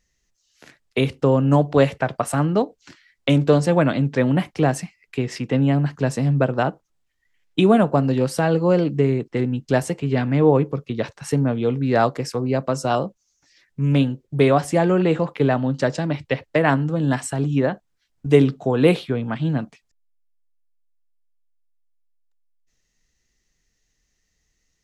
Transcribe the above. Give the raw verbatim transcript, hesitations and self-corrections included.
Esto no puede estar pasando. Entonces, bueno, entré en unas clases, que sí tenía unas clases en verdad. Y bueno, cuando yo salgo del- de, de mi clase, que ya me voy, porque ya hasta se me había olvidado que eso había pasado, me veo hacia lo lejos que la muchacha me está esperando en la salida del colegio, imagínate.